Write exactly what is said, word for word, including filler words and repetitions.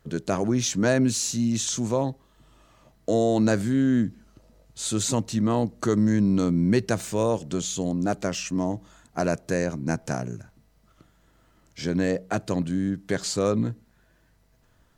de Tarwish, même si souvent on a vu ce sentiment comme une métaphore de son attachement à la terre natale. Je n'ai attendu personne